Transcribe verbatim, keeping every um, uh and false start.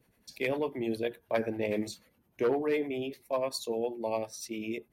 Scale of music by the names Do Re Mi Fa Sol La Si